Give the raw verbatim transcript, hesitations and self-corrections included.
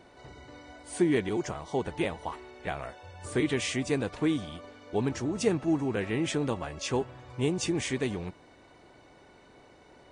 岁月流转后的变化。然而，随着时间的推移，我们逐渐步入了人生的晚秋，年轻时的勇